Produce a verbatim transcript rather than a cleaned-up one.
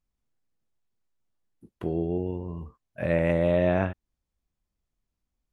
Pô, é.